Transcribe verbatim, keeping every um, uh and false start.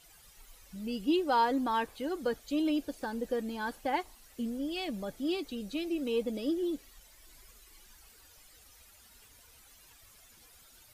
मिगी वालमार्ट च बच्चें लेई पसंद करने आस्तै इन्नियें मतियें चीजें दी मेद नेईं ही।